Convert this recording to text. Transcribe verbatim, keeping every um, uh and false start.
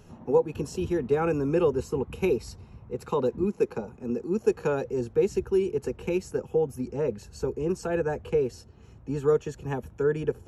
And what we can see here down in the middle, this little case, it's called a ootheca. And the ootheca is basically, it's a case that holds the eggs. So inside of that case, these roaches can have thirty to